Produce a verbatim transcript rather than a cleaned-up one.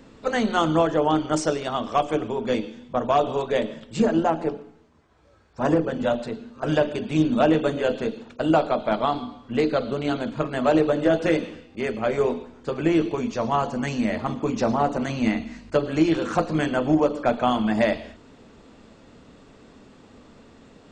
नहीं ना, नौजवान नस्ल यहां गाफिल हो गई, बर्बाद हो गए। ये अल्लाह के वाले बन जाते, अल्लाह के दीन वाले बन जाते, अल्लाह का पैगाम लेकर दुनिया में फिरने वाले बन जाते। ये भाइयों, तबलीग कोई जमात नहीं है, हम कोई जमात नहीं है। तबलीग खत्म नबूवत का काम है।